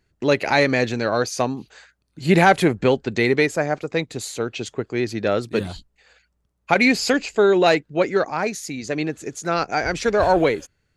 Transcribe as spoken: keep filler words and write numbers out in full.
like I imagine there are some. He'd have to have built the database, I have to think, to search as quickly as he does. But yeah. he, how do you search for like what your eye sees? I mean, it's it's not. I, I'm sure there are ways.